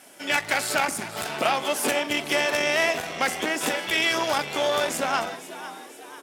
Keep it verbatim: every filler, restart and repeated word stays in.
Minha cachaça pra você me querer, mas percebi uma coisa.